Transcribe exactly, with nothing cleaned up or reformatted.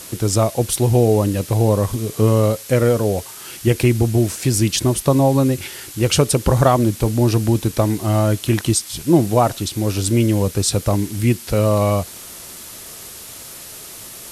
за обслуговування того ер ер о, який би був фізично встановлений. Якщо це програмний, то може бути там кількість, ну, вартість може змінюватися там від